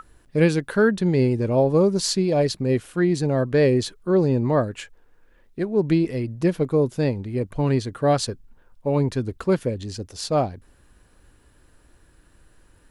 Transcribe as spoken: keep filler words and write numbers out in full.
It has occurred to me that although the sea ice may freeze in our bays early in March, it will be a difficult thing to get ponies across it, owing to the cliff edges at the side.